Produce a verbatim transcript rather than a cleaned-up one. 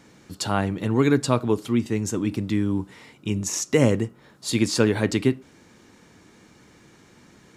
of time, and we're going to talk about three things that we can do instead so you can sell your high ticket.